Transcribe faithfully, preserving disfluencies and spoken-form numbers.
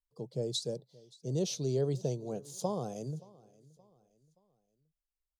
case that initially everything went fine,